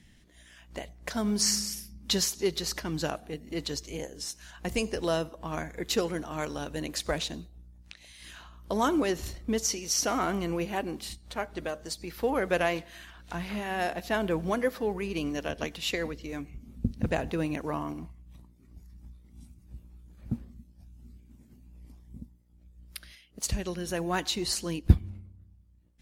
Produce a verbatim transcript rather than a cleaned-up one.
That comes just, it just comes up. It, it just is. I think that love are, or children are love and expression. Along with Mitzi's song, and we hadn't talked about this before, but I, I, ha- I found a wonderful reading that I'd like to share with you about doing it wrong. It's titled, As I Watch You Sleep.